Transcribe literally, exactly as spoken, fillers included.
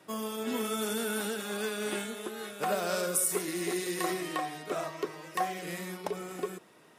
रसी